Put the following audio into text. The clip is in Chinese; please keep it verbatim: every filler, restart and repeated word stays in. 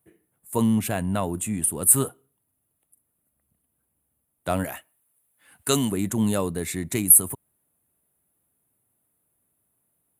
风扇闹剧所赐。当然，更为重要的是这次风